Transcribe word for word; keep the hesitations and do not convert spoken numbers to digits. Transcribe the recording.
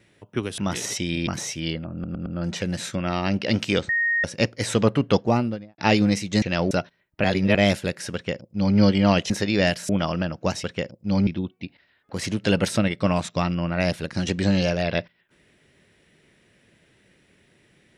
più che ma sì, ma sì, non, non c'è nessuna, anche, anch'io, e, e soprattutto quando hai un'esigenza ne usa per in reflex, perché ognuno di noi ha esigenze diverse, una o almeno quasi, perché non di tutti, quasi tutte le persone che conosco hanno una reflex, non c'è bisogno di avere